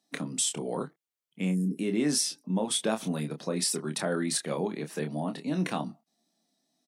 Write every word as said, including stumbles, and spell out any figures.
come store. And it is most definitely the place that retirees go if they want income.